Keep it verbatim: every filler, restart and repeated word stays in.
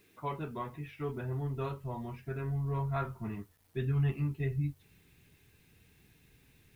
کارت بانکیش رو بهمون داد تا مشکلمون رو حل کنیم بدون اینکه هیچ